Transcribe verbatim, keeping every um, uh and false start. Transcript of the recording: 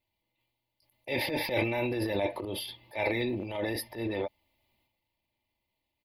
F. Fernández de la Cruz, carril noreste de Valladolid.